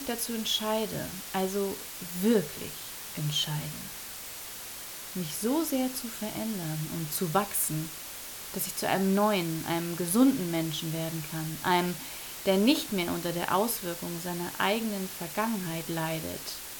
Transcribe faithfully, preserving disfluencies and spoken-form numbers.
dazu entscheide, also wirklich entscheide, mich so sehr zu verändern und zu wachsen, dass ich zu einem neuen, einem gesunden Menschen werden kann, einem, der nicht mehr unter der Auswirkung seiner eigenen Vergangenheit leidet